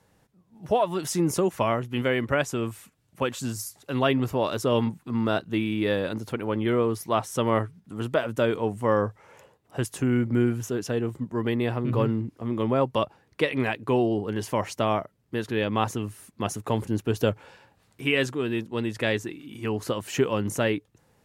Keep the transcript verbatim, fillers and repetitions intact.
what I've seen so far has been very impressive, which is in line with what I saw him at the uh, under twenty-one Euros last summer. There was a bit of doubt over his two moves outside of Romania haven't mm-hmm. gone haven't gone well, but getting that goal in his first start, it's going to be a massive massive confidence booster. He is going to be one of these guys that he'll sort of shoot on sight